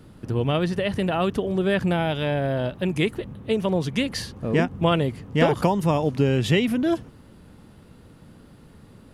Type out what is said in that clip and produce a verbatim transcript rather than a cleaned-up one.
Maar we zitten echt in de auto onderweg naar uh, een gig. Een van onze gigs. Oh. Ja. Marnik, ja, toch? Canva op de zevende.